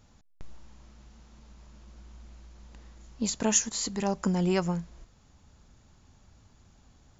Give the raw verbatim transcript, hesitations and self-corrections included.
я спрашиваю ты собиралка налево